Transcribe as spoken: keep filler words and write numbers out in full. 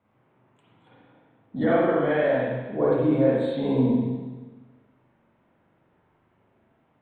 Younger man, what he had seen.